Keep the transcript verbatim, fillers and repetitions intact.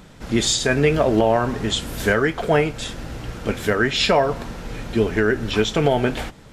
The ascending alarm is very quaint, but very sharp. You'll hear it in just a moment.